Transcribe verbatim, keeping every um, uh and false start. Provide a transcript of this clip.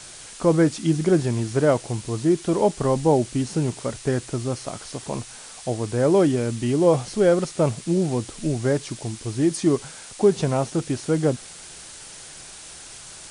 kao već izgrađeni zreo kompozitor oprobao u pisanju kvarteta za saksofon. Ovo delo je bilo svojevrstan uvod u veću kompoziciju koja će nastati svega